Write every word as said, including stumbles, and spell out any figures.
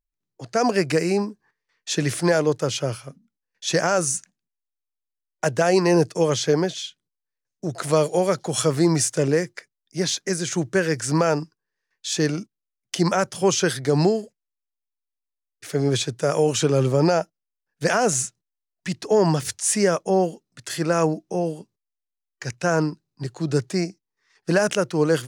אותם רגעים שלפני עלות השחר, שאז עדיין אין את אור השמש, הוא כבר אור הכוכבים מסתלק, יש איזשהו פרק זמן של כמעט חושך גמור, לפעמים יש את האור של הלבנה, ואז פתאום מפציע אור, בתחילה הוא אור קטן, נקודתי, ולאט לאט הוא הולך